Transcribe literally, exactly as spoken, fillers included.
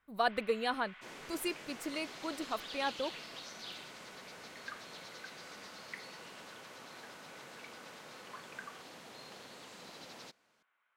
ਵੱਧ ਗਈਆਂ ਹਨ। ਤੁਸੀਂ ਪਿਛਲੇ ਕੁੱਝ ਹਫ਼ਤਿਆਂ ਤੋਂ